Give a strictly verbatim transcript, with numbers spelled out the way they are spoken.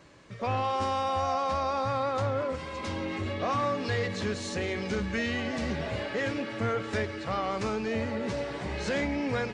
Part, all nature seemed to be in perfect harmony. Sing when